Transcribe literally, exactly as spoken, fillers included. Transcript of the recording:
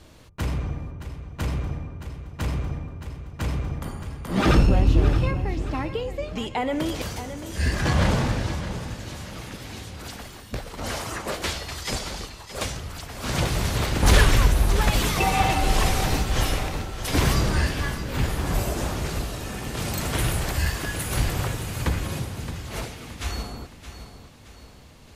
Pleasure. You here for stargazing? The enemy. enemy.